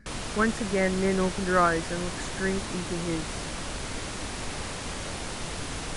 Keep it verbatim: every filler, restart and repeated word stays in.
Once again, Min opened her eyes and looked straight into his.